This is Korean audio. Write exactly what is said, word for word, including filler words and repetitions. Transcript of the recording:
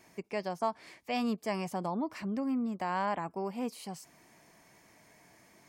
느껴져서 팬 입장에서 너무 감동입니다 라고 해주셨어요.